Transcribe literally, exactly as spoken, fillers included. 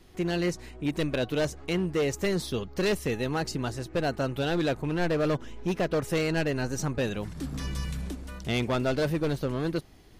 y temperaturas en descenso. trece de máxima se espera tanto en Ávila como en Arévalo y catorce en Arenas de San Pedro. En cuanto al tráfico en estos momentos,